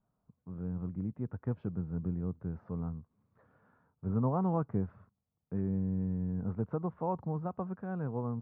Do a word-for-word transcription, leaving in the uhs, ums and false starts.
אבל גיליתי את הכיף שבזה בלהיות סולן. וזה נורא נורא כיף. אז לצד הופעות כמו זאפה וכאלה, רוב